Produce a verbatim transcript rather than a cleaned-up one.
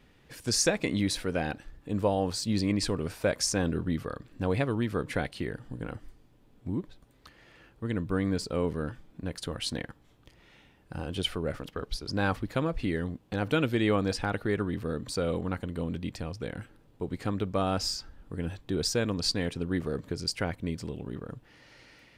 If the second use for that involves using any sort of effect, send, or reverb. Now we have a reverb track here. We're gonna, whoops, we're gonna bring this over next to our snare, uh, just for reference purposes. Now if we come up here, and I've done a video on this, how to create a reverb, so we're not gonna go into details there. But we come to bus, we're gonna do a send on the snare to the reverb because this track needs a little reverb.